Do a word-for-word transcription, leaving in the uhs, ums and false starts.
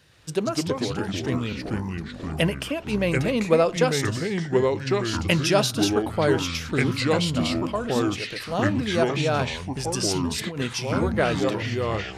domestic, domestic order extremely important, and it can't be maintained without justice. Without justice. And justice requires truth and, justice and not partisanship. If lying to the F B I is dismissed when it's your guys doing it,